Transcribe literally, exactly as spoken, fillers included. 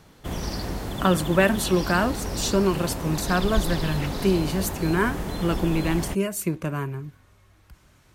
Els governs locals són els responsables de garantir i gestionar la convivència ciutadana.